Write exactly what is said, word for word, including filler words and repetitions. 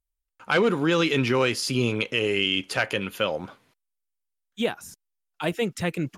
I would really enjoy seeing a Tekken film. Yes. I think Tekken